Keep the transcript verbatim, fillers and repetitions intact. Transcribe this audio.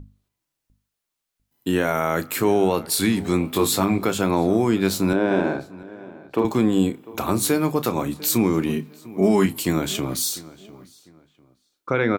いやー、今日は随分と参加者が多いですね。特に男性の方がいつもより多い気がします。彼が